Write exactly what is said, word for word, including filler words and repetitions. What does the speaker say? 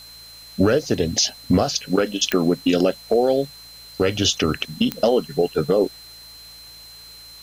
Residents must register with the electoral register to be eligible to vote.